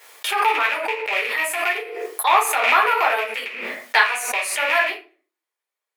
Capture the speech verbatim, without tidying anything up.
ଶିକ୍ଷକମାନଙ୍କୁ ପରିହାସ କରି ଅସମ୍ମାନ କରନ୍ତି ତାହା ସ୍ପଷ୍ଟ ଭାବେ